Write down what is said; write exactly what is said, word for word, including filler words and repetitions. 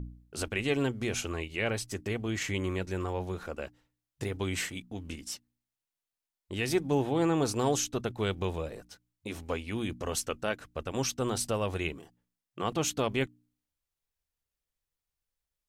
Запредельно бешеной ярости, требующей немедленного выхода, требующей убить. Язид был воином и знал, что такое бывает. И в бою, и просто так, потому что настало время. Ну а то, что объект